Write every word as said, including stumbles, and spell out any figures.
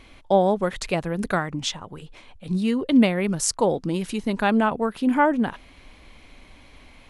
all work together in the garden, shall we? And you and Mary must scold me if you think I'm not working hard enough.